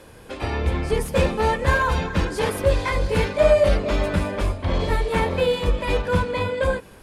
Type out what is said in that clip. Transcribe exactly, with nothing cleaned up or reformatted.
Je suis Bono, je suis un